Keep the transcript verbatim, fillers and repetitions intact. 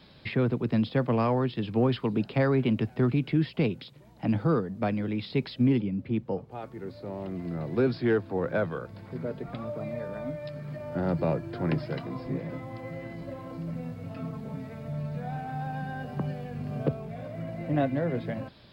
show that within several hours his voice will be carried into thirty-two states and heard by nearly six million people. The popular song uh, lives here forever. You're about to come up on air, right? Uh, about twenty seconds, yeah. You're not nervous, right?